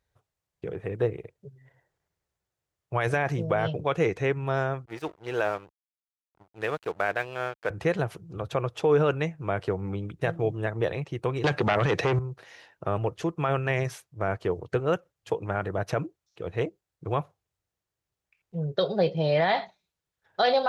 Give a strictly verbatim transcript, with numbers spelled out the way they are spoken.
kiểu như thế để ngoài ra thì bà cũng Ừ. có thể thêm ờ, ví dụ như là nếu mà kiểu bà đang ờ, cần thiết là nó cho nó trôi hơn ấy mà kiểu mình bị nhạt Ừ. mồm nhạt miệng ấy thì tôi nghĩ là kiểu bà có thể thêm ờ, một chút mayonnaise và kiểu tương ớt trộn vào để bà chấm kiểu thế đúng không? Ừ, tôi cũng thấy thế đấy. Ơ nhưng